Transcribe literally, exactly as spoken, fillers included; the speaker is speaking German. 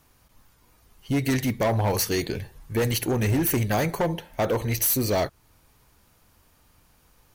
Hier gilt die Baumhausregel: Wer nicht ohne Hilfe hineinkommt, hat auch nichts zu sagen.